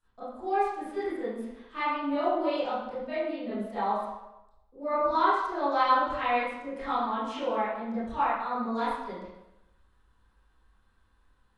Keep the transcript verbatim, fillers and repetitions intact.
Of course, the citizens, having no way of defending themselves, were obliged to allow the pirates to come on shore and depart unmolested.